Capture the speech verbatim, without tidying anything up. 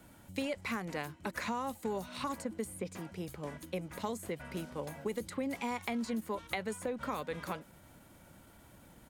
Fiat Panda, a car for heart-of-the-city people, impulsive people, with a twin-air engine for ever-so carbon con...